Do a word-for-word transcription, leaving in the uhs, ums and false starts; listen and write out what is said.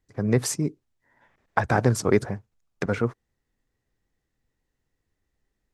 كان نفسي اتعلم سواقتها. كنت بشوف